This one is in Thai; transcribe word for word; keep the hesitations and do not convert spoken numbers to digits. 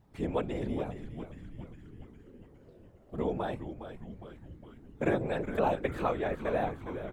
พี่มดเอเรียรู้ไหมเรื่องนั้นกลายเป็นข่าวใหญ่ไปแล้ว